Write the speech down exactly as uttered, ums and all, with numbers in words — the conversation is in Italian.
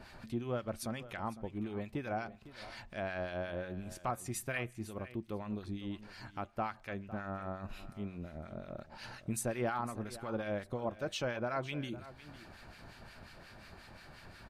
ventidue persone in campo più lui ventitré, eh, in spazi stretti, soprattutto quando si attacca in, in, in Serie A, no, con le squadre corte eccetera, quindi